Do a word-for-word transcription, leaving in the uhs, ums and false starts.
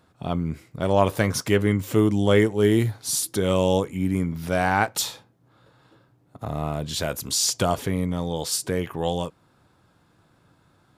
Um, I had a lot of Thanksgiving food lately. Still eating that. Uh, just had some stuffing, a little steak roll-up.